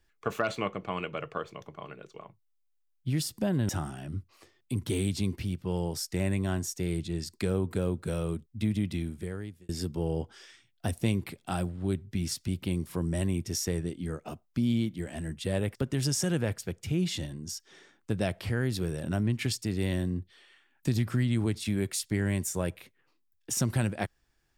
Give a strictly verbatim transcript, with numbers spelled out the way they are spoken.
professional component, but a personal component as well. You're spending time engaging people, standing on stages, go, go, go, do, do, do, very visible. I think I would be speaking for many to say that you're upbeat, you're energetic, but there's a set of expectations that that carries with it. And I'm interested in the degree to which you experience like some kind of